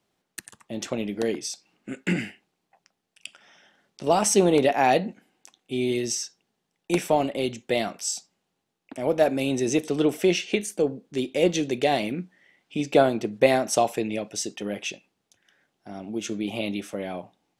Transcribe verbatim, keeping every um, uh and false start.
and twenty degrees. The last thing we need to add is if on edge bounce. Now what that means is if the little fish hits the, the edge of the game, he's going to bounce off in the opposite direction, um, which will be handy for our